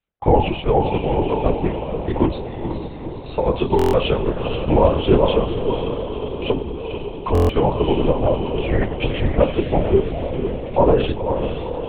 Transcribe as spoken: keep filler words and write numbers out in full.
Comment je fais en ce moment? Écoute, ça va te donner la chair. Moi, j'ai la chair. Quand je fais en ce moment, je suis pas très bon. Voilà, j'ai